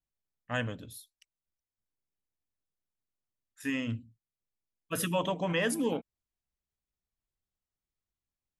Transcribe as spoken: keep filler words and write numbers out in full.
Ai, meu Deus. Sim. Você voltou com o mesmo?